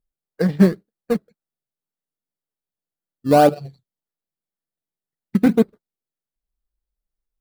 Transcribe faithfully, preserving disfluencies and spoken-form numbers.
لا لا.